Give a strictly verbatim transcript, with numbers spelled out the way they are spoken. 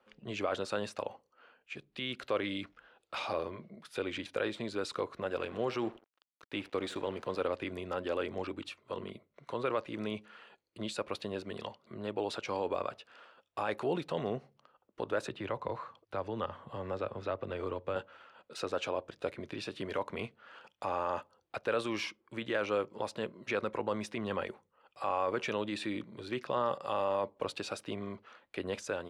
nič vážne sa nestalo. Čiže tí, ktorí chceli žiť v tradičných zväzkoch, naďalej môžu. Tí, ktorí sú veľmi konzervatívni, naďalej môžu byť veľmi konzervatívni. Nič sa proste nezmenilo. Nebolo sa čoho obávať. A aj kvôli tomu po dvadsiatich rokoch tá vlna na v západnej Európe sa začala pri takými tridsiatimi rokmi a, a teraz už vidia, že vlastne žiadne problémy s tým nemajú. A väčšina ľudí si zvykla a proste sa s tým, keď nechce ani